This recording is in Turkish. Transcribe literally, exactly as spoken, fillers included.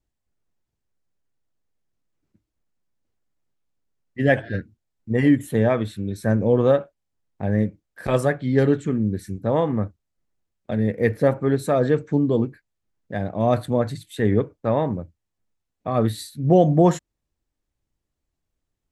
Bir dakika. Ne yükseği abi şimdi? Sen orada hani Kazak yarı çölündesin, tamam mı? Hani etraf böyle sadece fundalık. Yani ağaç mağaç hiçbir şey yok, tamam mı? Abi s- bomboş